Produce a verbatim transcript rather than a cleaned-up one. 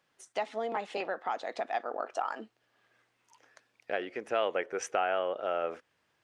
it's definitely my favorite project I've ever worked on. Yeah, you can tell like the style of